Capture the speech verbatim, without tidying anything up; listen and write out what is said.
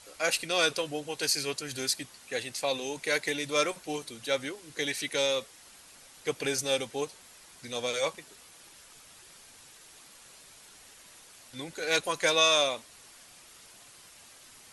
Acho que não é tão bom quanto esses outros dois que, que a gente falou, que é aquele do aeroporto. Já viu? O que ele fica, fica preso no aeroporto de Nova York. Nunca é com aquela.